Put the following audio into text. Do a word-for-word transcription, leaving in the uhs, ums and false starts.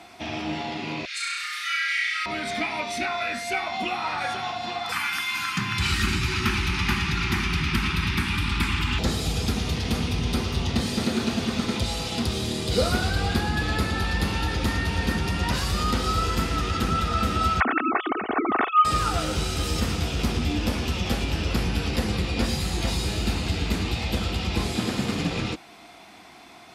It's called Challenge Supply.